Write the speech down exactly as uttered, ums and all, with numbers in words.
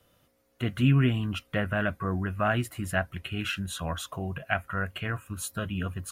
The deranged developer revised his application source code after a careful study of its